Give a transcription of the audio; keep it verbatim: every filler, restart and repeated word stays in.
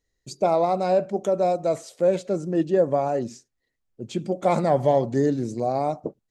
Está lá na época da- das festas medievais. É tipo o carnaval deles lá.